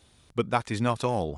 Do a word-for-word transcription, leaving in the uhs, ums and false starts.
But that is not all.